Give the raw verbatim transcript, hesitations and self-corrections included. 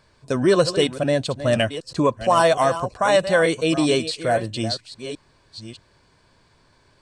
the real estate financial planner, to apply our proprietary eighty-eight strategies.